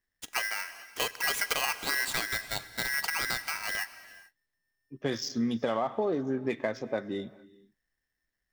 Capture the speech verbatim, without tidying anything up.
Pues mi trabajo es desde casa también.